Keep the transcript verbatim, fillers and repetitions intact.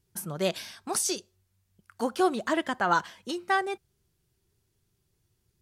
ますので、もしご興味ある方はインターネット